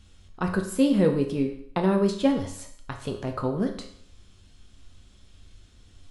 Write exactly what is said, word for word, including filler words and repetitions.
I could see her with you and I was jealous, I think they call it.